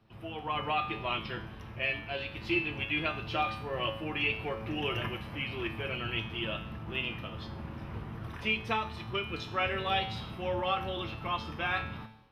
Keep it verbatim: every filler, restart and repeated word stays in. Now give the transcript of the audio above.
full rod rocket launcher. And as you can see, that we do have the chocks for a forty-eight quart cooler that would easily fit underneath the uh, leaning post. T-top is equipped with spreader lights, four rod holders across the back.